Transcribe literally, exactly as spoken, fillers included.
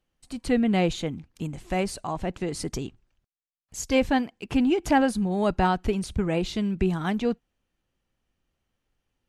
determination in the face of adversity. Stefan, can you tell us more about the inspiration behind your